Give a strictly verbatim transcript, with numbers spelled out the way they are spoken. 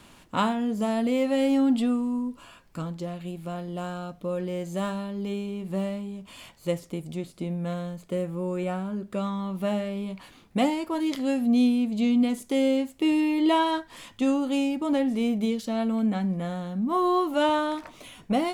Alza l'éveil on joue. Quand j'arrive à la police à l'éveil, c'est Steve juste humain, Steve voyal qu'en veille. Mais quand il revenit, d'une Steve plus là, j'aurais bon de le dire, chalon nana, mova. Mais